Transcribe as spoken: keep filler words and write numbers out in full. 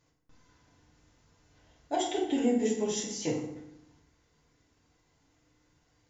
а что ты любишь больше всех